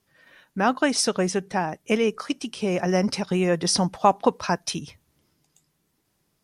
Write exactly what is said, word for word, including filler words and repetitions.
Malgré ce résultat, elle est critiquée à l'intérieur de son propre parti.